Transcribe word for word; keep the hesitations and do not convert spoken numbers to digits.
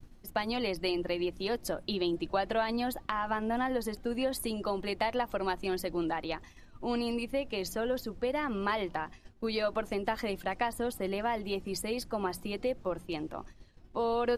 Españoles de entre dieciocho y veinticuatro años abandonan los estudios sin completar la formación secundaria, un índice que solo supera Malta, cuyo porcentaje de fracasos se eleva al dieciséis coma siete por ciento. Por